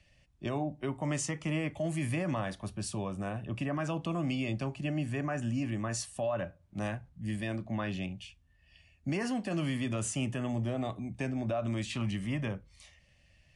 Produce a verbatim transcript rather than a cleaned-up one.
eu, eu comecei a querer conviver mais com as pessoas, né? Eu queria mais autonomia, então eu queria me ver mais livre, mais fora, né? Vivendo com mais gente. Mesmo tendo vivido assim, tendo, mudando, tendo mudado o meu estilo de vida,